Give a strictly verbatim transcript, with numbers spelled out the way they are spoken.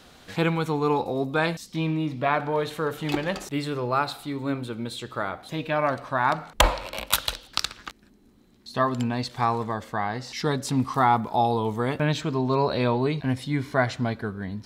Hit them with a little Old Bay. Steam these bad boys for a few minutes. These are the last few limbs of Mister Krabs. Take out our crab. Start with a nice pile of our fries. Shred some crab all over it. Finish with a little aioli and a few fresh microgreens.